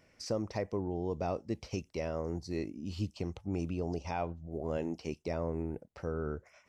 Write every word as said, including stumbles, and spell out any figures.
some type of rule about the takedowns. He can maybe only have one takedown per